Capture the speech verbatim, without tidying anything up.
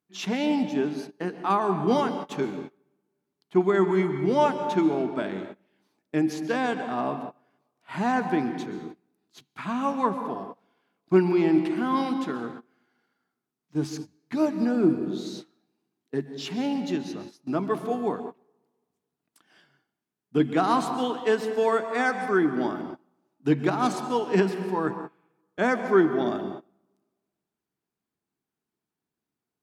changes our want to, to where we want to obey instead of having to. It's powerful when we encounter this good news. It changes us. Number four, the gospel is for everyone. The gospel is for everyone.